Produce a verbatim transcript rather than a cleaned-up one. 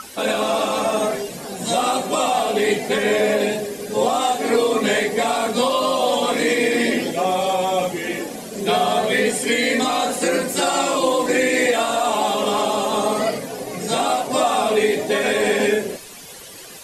Zapalite vatru neka gori, da bi, da bi svima srca ugrijala. Zapalite